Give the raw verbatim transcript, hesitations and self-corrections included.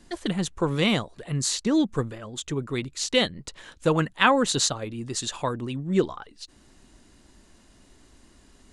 method has prevailed and still prevails to a great extent, though in our society this is hardly realized.